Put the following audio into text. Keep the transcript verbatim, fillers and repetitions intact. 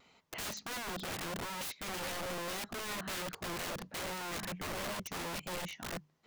تصمیم می‌گیرند آشتی نگران نکنند و همه خوانند برای محلول جامعهشان.